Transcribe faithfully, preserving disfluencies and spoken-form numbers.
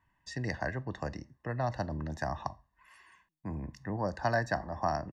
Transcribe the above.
心里还是不托底，不知道他能不能讲好。嗯，如果他来讲的话，